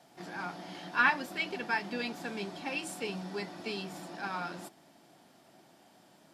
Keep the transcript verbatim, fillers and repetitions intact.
Uh, I was thinking about doing some encasing with these uh,